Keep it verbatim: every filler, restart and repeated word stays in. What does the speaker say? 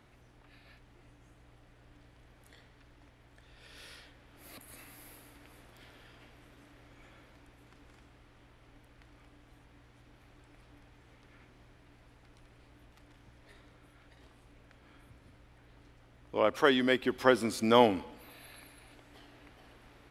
Lord, I pray you make your presence known.